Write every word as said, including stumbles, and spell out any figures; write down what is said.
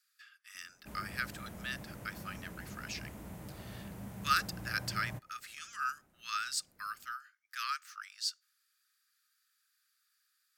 and I have to admit, I find it refreshing. But that type of humor was Arthur Godfrey's.